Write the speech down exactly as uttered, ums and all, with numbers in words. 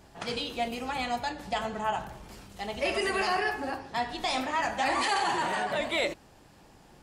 Jadi yang di rumah yang nonton jangan berharap. Karena kita eh, kita berharap, Bang. Nah, kita yang berharap, jangan. Oke. Okay.